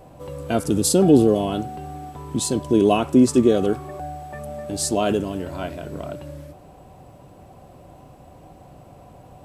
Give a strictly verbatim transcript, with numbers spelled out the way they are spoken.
After the cymbals are on, you simply lock these together and slide it on your hi-hat rod.